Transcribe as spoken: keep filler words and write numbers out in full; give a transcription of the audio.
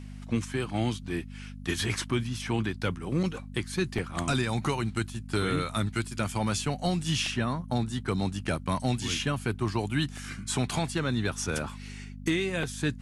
conférences, des, des expositions, des tables rondes, et cetera. Allez, encore une petite, euh, oui. une petite information. Andy Chien, Andy comme handicap, hein. Andy oui. Chien fête aujourd'hui son trentième anniversaire. Et à cette